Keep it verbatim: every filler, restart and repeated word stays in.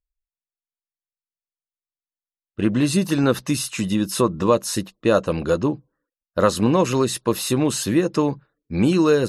Приблизительно в тысяча девятьсот двадцать пятом году размножилась по всему свету милая